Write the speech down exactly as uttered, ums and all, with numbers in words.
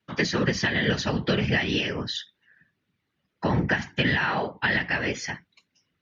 te sobresalen los autores gallegos, con Castelao a la cabeza.